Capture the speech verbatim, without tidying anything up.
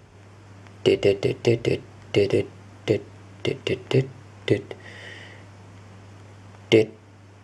Dit